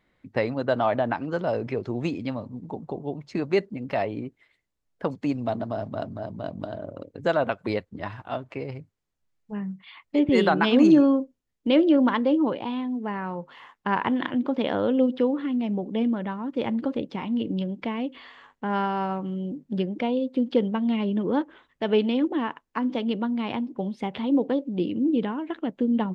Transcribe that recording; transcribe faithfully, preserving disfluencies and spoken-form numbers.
Thấy người ta nói Đà Nẵng rất là kiểu thú vị, nhưng mà cũng cũng cũng, cũng chưa biết những cái thông tin mà mà mà mà mà, mà rất là đặc biệt nhỉ. Ok. Vâng. Thế Thế thì Đà Nẵng nếu thì như nếu như mà anh đến Hội An vào, à, anh anh có thể ở lưu trú hai ngày một đêm ở đó, thì anh có thể trải nghiệm những cái ờ, những cái chương trình ban ngày nữa. Tại vì nếu mà anh trải nghiệm ban ngày, anh cũng sẽ thấy một cái điểm gì đó rất là tương đồng